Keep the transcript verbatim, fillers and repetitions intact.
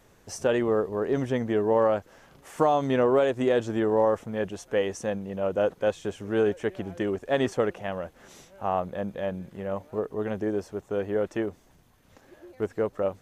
study we're, we're imaging the aurora from, you know, right at the edge of the aurora, from the edge of space, and you know that that's just really tricky to do with any sort of camera. Um, and and you know we're we're going to do this with the Hero two, with GoPro.